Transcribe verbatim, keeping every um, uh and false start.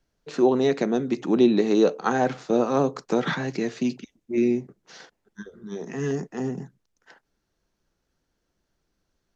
في أغنية كمان بتقول اللي هي عارفة أكتر حاجة فيك إيه. آه، آه.